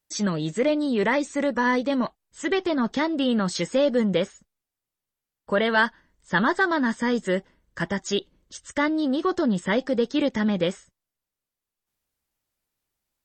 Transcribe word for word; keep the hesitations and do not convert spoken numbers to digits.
子のいずれに由来する場合でも、すべてのキャンディーの主成分です。これは、様々なサイズ、形、質感に見事に細工できるためです。